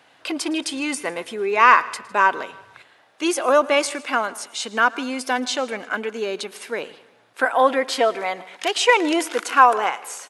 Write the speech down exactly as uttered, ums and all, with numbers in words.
Continue to use them if you react badly. These oil-based repellents should not be used on children under the age of three. For older children, make sure and use the towelettes.